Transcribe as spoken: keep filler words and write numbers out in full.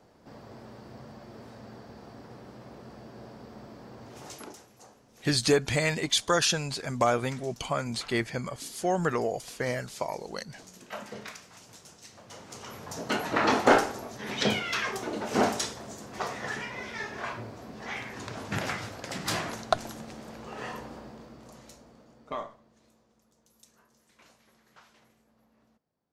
His deadpan expressions and bilingual puns gave him a formidable fan following.